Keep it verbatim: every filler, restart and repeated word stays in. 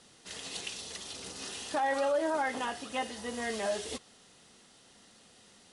Try really hard not to get it in their nose.